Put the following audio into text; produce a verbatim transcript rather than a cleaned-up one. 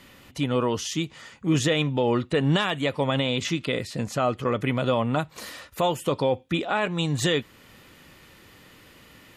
Tino Rossi, Usain Bolt, Nadia Comaneci, che è senz'altro la prima donna, Fausto Coppi, Armin Zec.